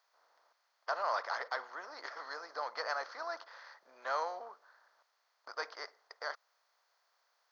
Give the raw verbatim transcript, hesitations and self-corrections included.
I don't know, like, I, I really, really don't get it. And I feel like no, like, it,